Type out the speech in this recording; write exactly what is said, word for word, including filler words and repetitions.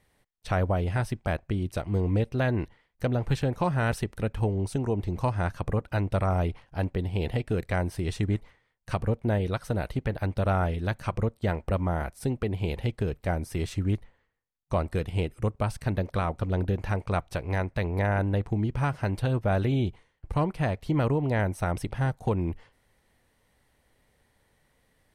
ชายวัยห้าสิบแปดปีจากเมืองเมดแลนด์กำลังเผชิญข้อหาสิบกระทงซึ่งรวมถึงข้อหาขับรถอันตรายอันเป็นเหตุให้เกิดการเสียชีวิตขับรถในลักษณะที่เป็นอันตรายและขับรถอย่างประมาทซึ่งเป็นเหตุให้เกิดการเสียชีวิตก่อนเกิดเหตุรถบัสคันดังกล่าวกำลังเดินทางกลับจากงานแต่งงานในภูมิภาคฮันเตอร์แวลลีย์พร้อมแขกที่มาร่วมงานสามสิบห้าคน